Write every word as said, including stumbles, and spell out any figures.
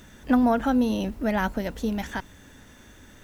น้องโมดพอมีเวลาคุยกับพี่ไหมคะ